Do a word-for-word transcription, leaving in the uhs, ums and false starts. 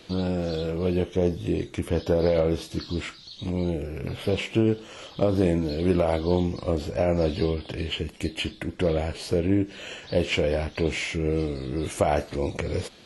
vagyok egy kifejezetten realisztikus festő. Az én világom az elnagyolt és egy kicsit utalásszerű, egy sajátos fájtlón keresztül.